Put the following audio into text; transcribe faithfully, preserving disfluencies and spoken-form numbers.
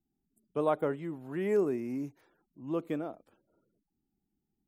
But like, are you really looking up?